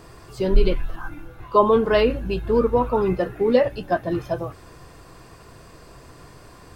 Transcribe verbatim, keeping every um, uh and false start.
Tracción directa, Common Rail Biturbo con intercooler y catalizador.